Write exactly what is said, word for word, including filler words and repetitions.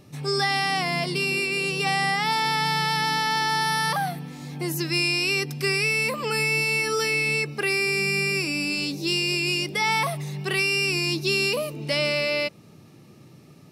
Леліє, звідки милий приїде, приїде.